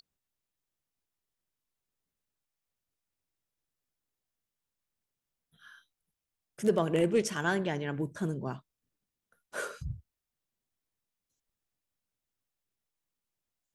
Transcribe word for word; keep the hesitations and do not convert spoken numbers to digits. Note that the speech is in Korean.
근데 막 랩을 잘하는 게 아니라 못하는 거야.